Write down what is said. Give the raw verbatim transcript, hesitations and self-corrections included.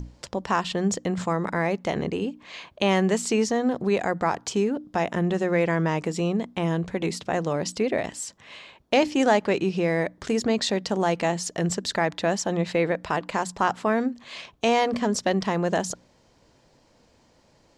Multiple passions inform our identity. And this season, we are brought to you by Under the Radar magazine and produced by Laura Studeris. If you like what you hear, please make sure to like us and subscribe to us on your favorite podcast platform, and come spend time with us